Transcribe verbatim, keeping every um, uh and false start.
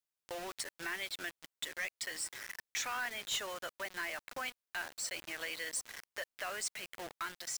boards of management and directors try and ensure that when they appoint uh, senior leaders, that those people understand